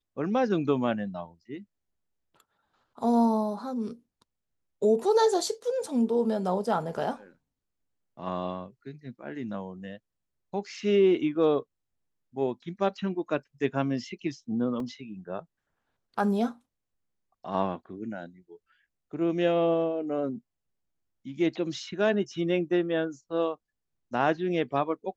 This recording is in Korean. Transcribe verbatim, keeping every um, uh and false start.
얼마 정도 만에 나오지? 어, 한 오 분에서 십 분 정도면 나오지 않을까요? 아, 굉장히 빨리 나오네. 혹시 이거 뭐 김밥 천국 같은 데 가면 시킬 수 있는 음식인가? 아니요? 아, 그건 아니고. 그러면은 이게 좀 시간이 진행되면서 나중에 밥을